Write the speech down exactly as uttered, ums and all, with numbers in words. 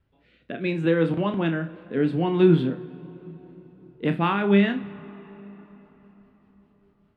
That means there is one winner, there is one loser. If I win,